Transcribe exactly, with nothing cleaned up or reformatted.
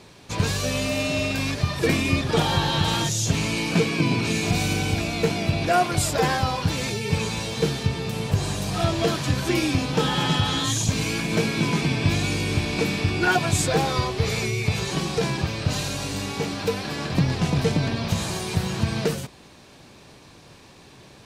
Never sound me. I want to feed my sheep. Never sound me.